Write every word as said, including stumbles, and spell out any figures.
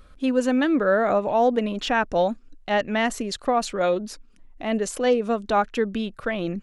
He was a member of Albany Chapel at Massey's Crossroads and a slave of Doctor B. Crane.